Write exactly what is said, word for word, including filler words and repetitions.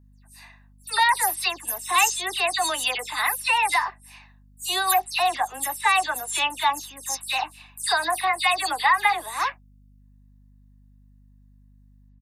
バートン神父の最終形ともいえる完成だ。ユーエスエー が生んだ最後の戦艦級として、この艦隊でも頑張るわ。